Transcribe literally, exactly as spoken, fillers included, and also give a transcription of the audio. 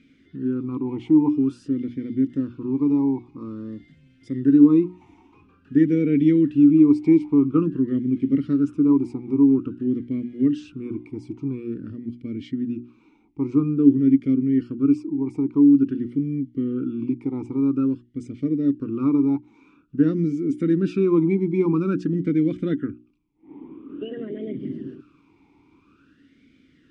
ناروغه شوي وخت اوس له خیره بېرته روغه ده او سندرې وایي. دې د راډیو ټي وي او سټیج په ګڼو پروګرامونو کې برخه اخیستې ده او د سندرو او ټپو د پام وړ شمېر کیسټونه یې هم خپاره شوي دي. پر ژوند او هنري کارونو یې خبرې ورسره کوو. د ټلیفون په لیک را سره ده، دا وخت په سفر ده، پر لاره ده. بیا هم ستړې مه شئ وږمې بیبي او مننه چې موږ ته دې وخت راکړ.